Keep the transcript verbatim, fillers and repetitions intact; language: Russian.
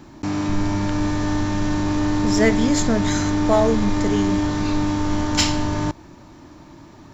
зависнуть в палм три